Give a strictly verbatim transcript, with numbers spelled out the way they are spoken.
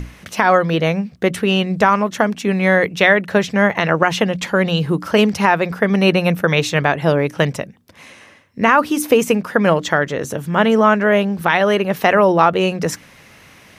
tower meeting between Donald Trump Junior, Jared Kushner, and a Russian attorney who claimed to have incriminating information about Hillary Clinton. Now he's facing criminal charges of money laundering, violating a federal lobbying disclosure.